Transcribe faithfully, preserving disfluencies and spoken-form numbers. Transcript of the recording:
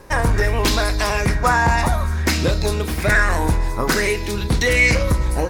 And then with my eyes wide, looking to find a way through the day.